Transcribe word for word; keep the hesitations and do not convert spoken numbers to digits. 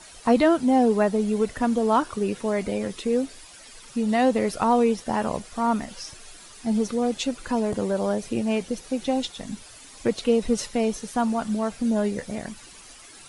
I don't know whether you would come to Lockleigh for a day or two. You know there's always that old promise." And his lordship coloured a little as he made this suggestion, which gave his face a somewhat more familiar air.